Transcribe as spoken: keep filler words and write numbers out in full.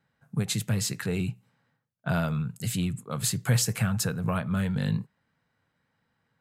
which is basically um, if you obviously press the counter at the right moment,